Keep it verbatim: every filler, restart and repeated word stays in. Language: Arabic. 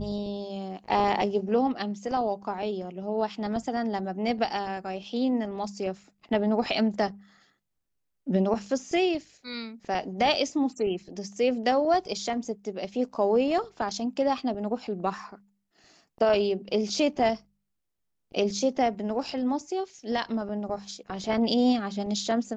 آه، اجيب لهم امثله واقعيه، اللي هو احنا مثلا لما بنبقى رايحين المصيف احنا بنروح امتى؟ بنروح في الصيف. امم فده اسمه صيف، ده الصيف دوت الشمس بتبقى فيه قويه، فعشان كده احنا بنروح البحر. طيب الشتاء، الشتاء بنروح المصيف؟ لا ما بنروحش. عشان ايه؟ عشان الشمس